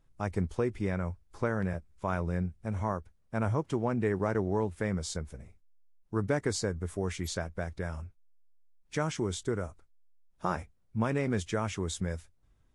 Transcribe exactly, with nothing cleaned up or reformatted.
I can play piano, clarinet, violin, and harp, and I hope to one day write a world-famous symphony," Rebecca said before she sat back down. Joshua stood up. "Hi, my name is Joshua Smith.